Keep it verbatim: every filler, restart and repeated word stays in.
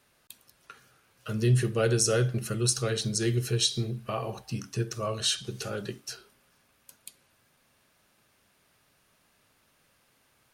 An den für beide Seiten verlustreichen Seegefechten war auch die Tetrarch beteiligt.